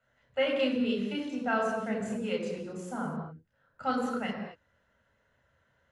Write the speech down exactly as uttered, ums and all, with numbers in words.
They give me fifty thousand francs a year to your son. Consequently,